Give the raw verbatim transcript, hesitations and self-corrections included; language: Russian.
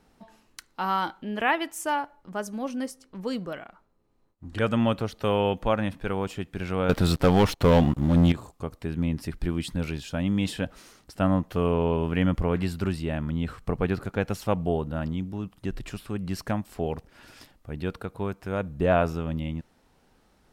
А, нравится возможность выбора. Я думаю, то, что парни в первую очередь переживают из-за того, что у них как-то изменится их привычная жизнь, что они меньше станут время проводить с друзьями, у них пропадет какая-то свобода, они будут где-то чувствовать дискомфорт, пойдет какое-то обязывание.